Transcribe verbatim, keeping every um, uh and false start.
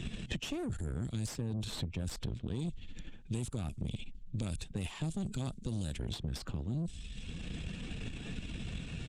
To cheer her, I said suggestively, "They've got me, but they haven't got the letters, Miss Cullen."